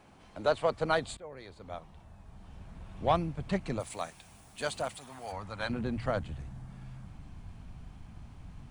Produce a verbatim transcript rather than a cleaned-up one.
And that's what tonight's story is about. One particular flight, just after the war, that ended in tragedy.